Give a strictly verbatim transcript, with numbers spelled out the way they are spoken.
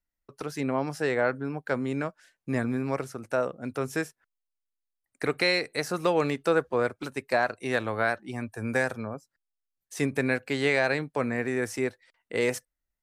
nosotros y no vamos a llegar al mismo camino ni al mismo resultado. Entonces, creo que eso es lo bonito de poder platicar y dialogar y entendernos sin tener que llegar a imponer y decir, es